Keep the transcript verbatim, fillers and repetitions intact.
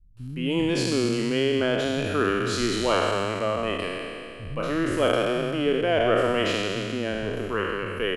Being in this mood, you may imagine her to see his wife without man, but in reflection, it would be a bad reformation if he began with the break of faith.